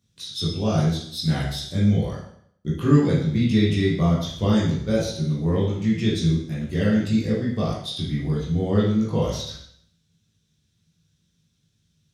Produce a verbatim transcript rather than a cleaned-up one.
supplies, snacks, and more. The crew at the B J J Box find the best in the world of jiu-jitsu and guarantee every box to be worth more than the cost.